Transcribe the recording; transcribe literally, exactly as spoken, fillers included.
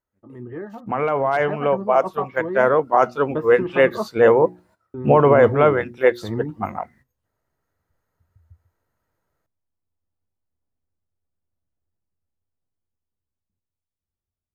మళ్ళా వాయువులో బాత్రూమ్ కట్టారు, బాత్రూమ్ కి వెంటిలేటర్స్ లేవు, మూడు వైపులా వెంటిలేటర్స్ పెట్టుకున్నాం.